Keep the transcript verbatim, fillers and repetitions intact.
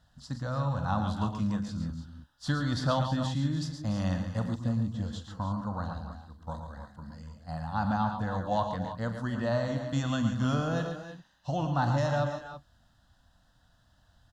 ago, and I was looking at some serious health issues, and everything just turned around with your program for me. And I'm out there walking every day, feeling good, holding my head up